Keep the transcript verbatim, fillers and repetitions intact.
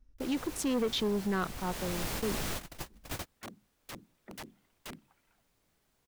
but you could see that she was not properly asleep.